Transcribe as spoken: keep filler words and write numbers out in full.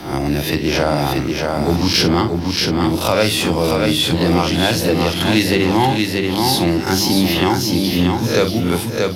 On a fait déjà, fait déjà au bout de chemin, au bout de chemin. On travaille sur, on travaille sur des marginales, c'est-à-dire tous les éléments, tous les éléments qui sont insignifiants, insignifiants, tabous, peuvent